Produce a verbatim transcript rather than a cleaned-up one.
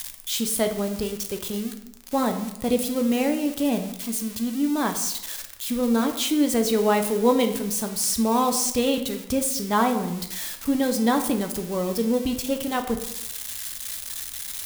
She said one day to the king, one, that if you will marry again, as indeed you must, you will not choose as your wife a woman from some small state or distant island, who knows nothing of the world and will be taken up with